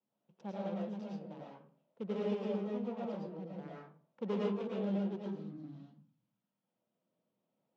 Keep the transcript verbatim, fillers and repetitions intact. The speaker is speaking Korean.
자라는 것입니다. 그들의 계획은 성공하지 못한다. 그들의 계획은 이루어지지